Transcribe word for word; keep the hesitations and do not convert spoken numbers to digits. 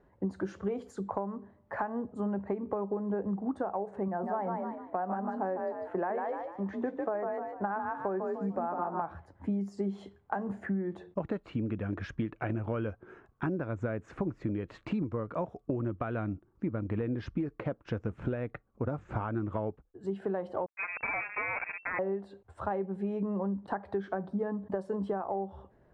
ins Gespräch zu kommen, kann so eine Paintball-Runde ein guter Aufhänger sein, weil man es halt vielleicht ein Stück weit nachvollziehbarer macht, wie es sich anfühlt. Auch der Teamgedanke spielt eine Rolle. Andererseits funktioniert Teamwork auch ohne Ballern, wie beim Geländespiel Capture the Flag oder Fahnenraub. Sich vielleicht auch halt frei bewegen und taktisch agieren, das sind ja auch